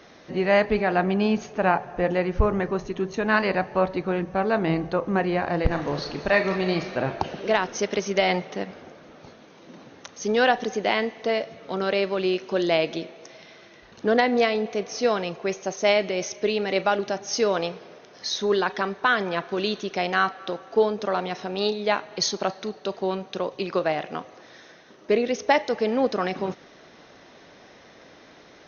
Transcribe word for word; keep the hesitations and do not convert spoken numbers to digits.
Di replica la Ministra per le riforme costituzionali e i rapporti con il Parlamento, Maria Elena Boschi. Prego, Ministra. Grazie, Presidente. Signora Presidente, onorevoli colleghi, non è mia intenzione in questa sede esprimere valutazioni sulla campagna politica in atto contro la mia famiglia e soprattutto contro il Governo, per il rispetto che nutro nei confronti